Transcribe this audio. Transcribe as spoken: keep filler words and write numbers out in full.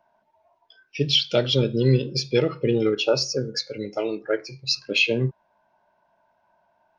Фиджи также одними из первых приняли участие в экспериментальном проекте по сокращению